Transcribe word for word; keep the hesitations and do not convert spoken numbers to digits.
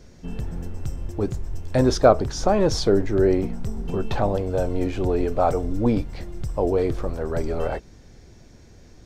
With endoscopic sinus surgery, we're telling them usually about a week away from their regular activity.